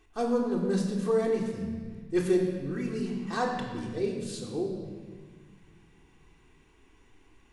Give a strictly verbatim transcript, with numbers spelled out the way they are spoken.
I wouldn't have missed it for anything, if it really had to behave so.